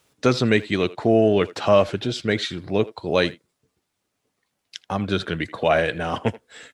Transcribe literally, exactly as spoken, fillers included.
doesn't make you look cool or tough. It just makes you look like I'm just gonna be quiet now